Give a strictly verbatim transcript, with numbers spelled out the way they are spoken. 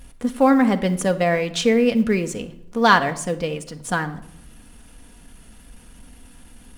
The former had been so very cheery and breezy, the latter so dazed and silent.